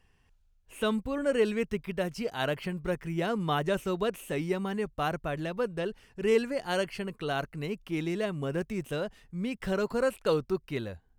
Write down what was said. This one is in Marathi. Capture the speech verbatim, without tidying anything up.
संपूर्ण रेल्वे तिकिटाची आरक्षण प्रक्रिया माझ्यासोबत संयमाने पार पाडल्याबद्दल रेल्वे आरक्षण क्लार्कने केलेल्या मदतीचं मी खरोखरच कौतुक केलं.